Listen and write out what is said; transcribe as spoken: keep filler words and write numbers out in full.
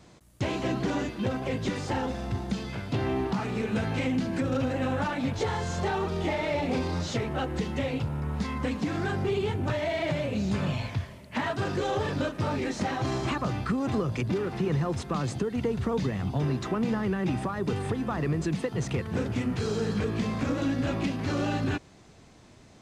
Take a good look at yourself. Are you looking good or are you just okay? Shape up to date, the European way. Yeah. Have a good look for yourself. Have a good look at European Health Spa's thirty-day program. Only twenty-nine ninety-five with free vitamins and fitness kit. Looking good, looking good, looking good.